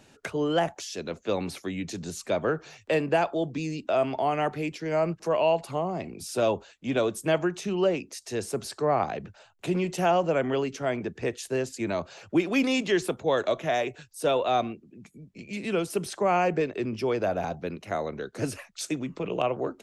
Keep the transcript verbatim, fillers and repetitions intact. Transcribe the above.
collection of films for you to discover. And that will be um, on our Patreon for all time. So, you know, it's never too late to subscribe. Can you tell that I'm really trying to pitch this? You know, we, we need your support, okay? So, um, you, you know, subscribe and enjoy that Advent calendar, because actually we put a lot of work